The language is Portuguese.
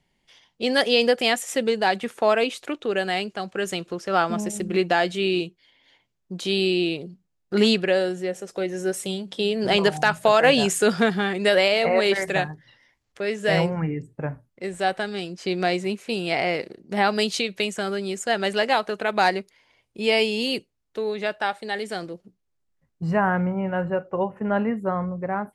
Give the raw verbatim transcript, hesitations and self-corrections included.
E, na- e ainda tem acessibilidade fora a estrutura, né? Então, por exemplo, sei lá, uma Sim. acessibilidade de Libras e essas coisas assim, que ainda está Nossa, é fora verdade. isso. Ainda é um É extra. verdade. Pois É é, um extra. exatamente. Mas enfim, é realmente pensando nisso, é mais legal o teu trabalho. E aí, tu já tá finalizando. Já, menina, já estou finalizando, graças